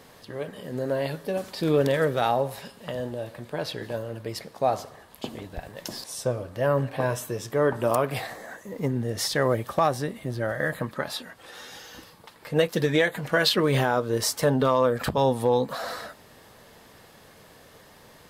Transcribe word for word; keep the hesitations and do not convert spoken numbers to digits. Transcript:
through it, and then I hooked it up to an air valve and a compressor down in a basement closet. I'll show you that next. So down past this guard dog in the stairway closet is our air compressor. Connected to the air compressor we have this ten dollar twelve volt